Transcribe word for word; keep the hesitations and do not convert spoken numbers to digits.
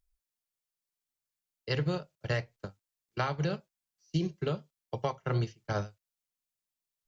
Herba erecta, glabra, simple o poc ramificada.